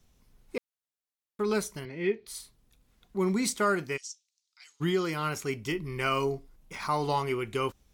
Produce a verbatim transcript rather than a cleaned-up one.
Yeah, for listening. It's when we started this, I really honestly didn't know how long it would go.